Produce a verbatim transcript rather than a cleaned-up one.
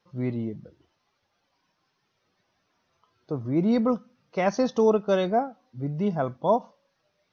Variable. तो variable कैसे store करेगा? With the help of